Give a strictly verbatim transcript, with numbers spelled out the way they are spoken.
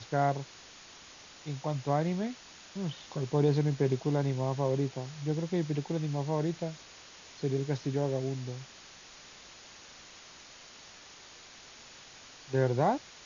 buscar en cuanto a anime, ¿cuál podría ser mi película animada favorita? Yo creo que mi película animada favorita sería El Castillo Vagabundo. ¿De verdad?